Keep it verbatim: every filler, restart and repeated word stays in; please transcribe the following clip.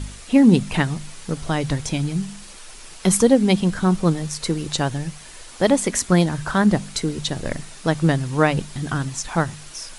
"Hear me, Count," replied D'Artagnan. "Instead of making compliments to each other, let us explain our conduct to each other, like men of right and honest hearts."